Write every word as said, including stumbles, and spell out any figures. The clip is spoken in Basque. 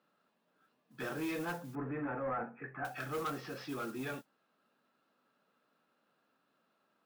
Berrienak Burdin Aroan eta erromanizazio aldian